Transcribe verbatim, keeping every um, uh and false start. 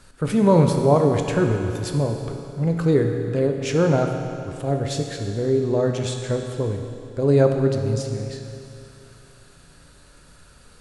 For a few moments the water was turbid with the smoke, but when it cleared, there, sure enough, were five or six of the very largest trout floating, belly upwards against the ice.